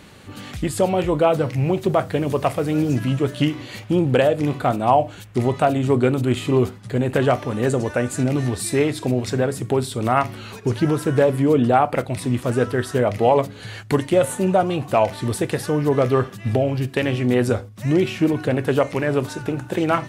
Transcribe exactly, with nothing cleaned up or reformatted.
Isso é uma jogada muito bacana, eu vou estar fazendo um vídeo aqui em breve no canal. Eu vou estar ali jogando do estilo caneta japonesa, vou estar ensinando vocês como você deve se posicionar, o que você deve olhar para conseguir fazer a terceira bola, porque é fundamental. Se você quer ser um jogador bom de tênis de mesa no estilo caneta japonesa, você tem que treinar